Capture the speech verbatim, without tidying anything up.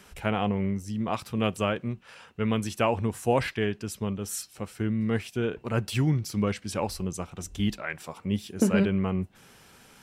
keine Ahnung, siebenhundert, achthundert Seiten. Wenn man sich da auch nur vorstellt, dass man das verfilmen möchte, oder Dune zum Beispiel ist ja auch so eine Sache, das geht einfach nicht, es mhm. sei denn, man